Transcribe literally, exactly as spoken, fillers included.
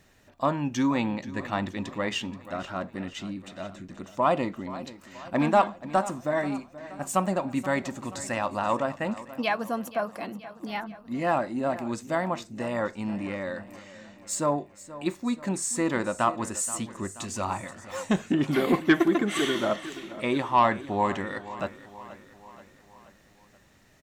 undoing the kind of integration that had been achieved uh, through the Good Friday Agreement. I mean, that that's a very, that's something that would be very difficult to say out loud, I think. Yeah, it was unspoken, yeah. Yeah, yeah, like it was very much there in the air. So, if we consider that that was a secret desire, you know, if we consider that a hard border, that